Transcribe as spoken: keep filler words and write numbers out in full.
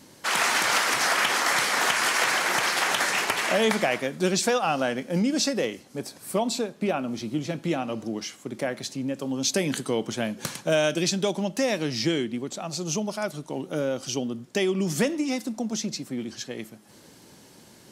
Even kijken, er is veel aanleiding. Een nieuwe cd met Franse pianomuziek. Jullie zijn pianobroers, voor de kijkers die net onder een steen gekropen zijn. Uh, er is een documentaire, Jeu, die wordt aanstaande zondag uitgezonden. Uh, Theo Louvendi heeft een compositie voor jullie geschreven.